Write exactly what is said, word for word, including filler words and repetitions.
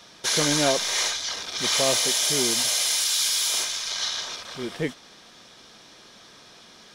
Coming up the plastic tube. Does it take